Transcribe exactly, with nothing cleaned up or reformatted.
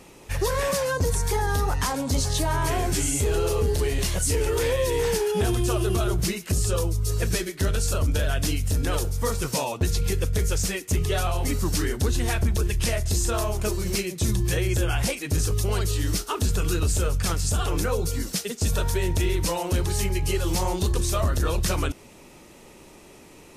Let's go, I'm just trying to see up when you're ready. Now we talked about a week or so, and baby girl, there's something that I need to know. First of all, did you get the pics I sent to y'all? Be for real, was you happy with the cat you saw? Cause we meet in two days and I hate to disappoint you. I'm just a little self-conscious, I don't know you. It's just I've been dead wrong and we seem to get along. Look, I'm sorry girl, I'm coming